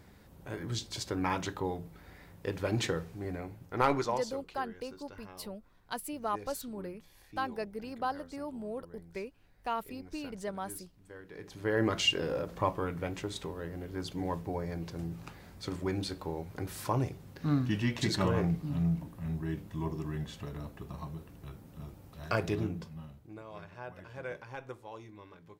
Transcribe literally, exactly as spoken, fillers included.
It was just a magical adventure, you know. And I was also curious as to how ਅਸੀਂ ਵਾਪਸ ਮੁੜੇ ਤਾਂ ਗਗਰੀਬਲ ਦੇ ਉਹ ਮੋੜ ਉੱਤੇ ਕਾਫੀ ਭੀੜ ਜਮਾ ਸੀ. It's very much a proper adventure story, and it is more buoyant and sort of whimsical and funny. Mm. Did you keep going and, and read Lord of the Rings straight after The Hobbit? At, at, at I didn't. No, no I had I had a, I had the volume on my book.